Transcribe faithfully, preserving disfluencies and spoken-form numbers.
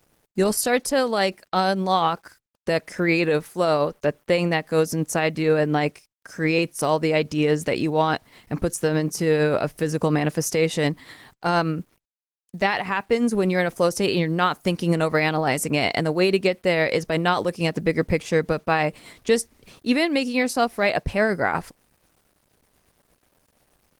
you'll start to like unlock that creative flow, that thing that goes inside you and like creates all the ideas that you want and puts them into a physical manifestation. Um, that happens when you're in a flow state and you're not thinking and overanalyzing it. And the way to get there is by not looking at the bigger picture, but by just even making yourself write a paragraph.